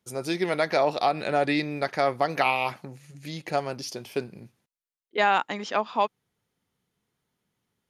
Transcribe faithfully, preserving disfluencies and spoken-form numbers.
Also natürlich gehen wir Danke auch an Nadine Nakawanga. Wie kann man dich denn finden? Ja, eigentlich auch haupt